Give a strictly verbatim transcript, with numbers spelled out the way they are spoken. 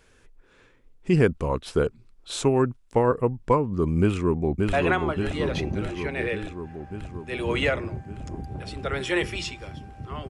He had thoughts that soared far above the miserable, miserable, La gran mayoría de las intervenciones del, del gobierno, las intervenciones físicas, ¿no?